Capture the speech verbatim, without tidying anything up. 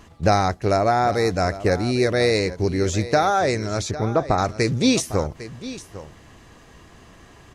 da acclarare, da chiarire, curiosità, e nella seconda parte, visto